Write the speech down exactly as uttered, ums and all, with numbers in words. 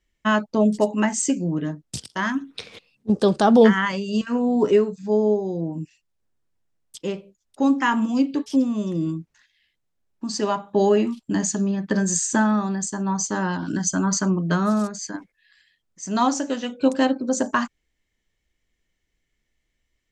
Ah, tô um pouco mais segura, tá? Então tá bom. Aí eu, eu vou é, contar muito com com seu apoio nessa minha transição, nessa nossa, nessa nossa mudança. Nossa, que eu, que eu quero que você